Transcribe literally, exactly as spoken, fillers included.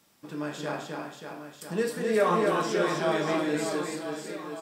to my shop. In this video, I'm going to show you how I made this.